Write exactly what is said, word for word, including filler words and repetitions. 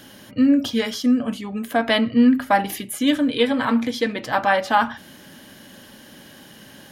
Kirchen und Jugendverbänden qualifizieren ehrenamtliche Mitarbeiter